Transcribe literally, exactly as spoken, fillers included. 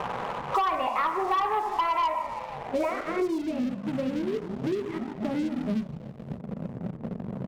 Cole ha jugado para la a nivel juvenil y absoluto.